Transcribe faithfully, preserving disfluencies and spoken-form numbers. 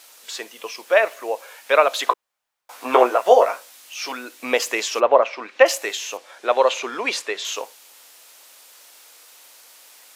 sentito superfluo, però la psicologia non lavora sul me stesso, lavora sul te stesso, lavora su lui stesso.